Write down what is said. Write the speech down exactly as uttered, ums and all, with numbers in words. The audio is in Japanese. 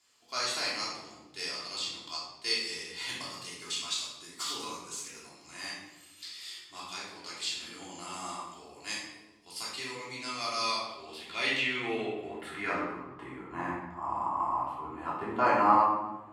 お返したいなと思って新しいの買って、えー、また提供しましたっていうことなんですけれどもね。まあ開高健のようなこうね、お酒を飲みながらこう世界中をこう釣り歩くっていうね、ああそういうのやってみたいな。